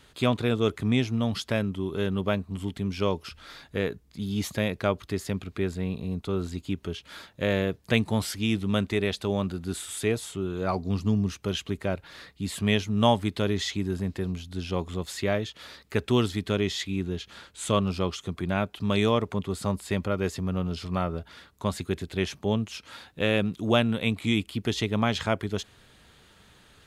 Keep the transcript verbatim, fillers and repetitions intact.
que é um treinador que, mesmo não estando uh, no banco nos últimos jogos, uh, e isso tem, acaba por ter sempre peso em, em todas as equipas, uh, tem conseguido manter esta onda de sucesso. Uh, alguns números para explicar isso mesmo: nove vitórias seguidas em termos de jogos oficiais, catorze vitórias seguidas só nos jogos de campeonato, maior pontuação de sempre à décima nona jornada, com cinquenta e três pontos, uh, o ano em que a equipa chega mais rápido aos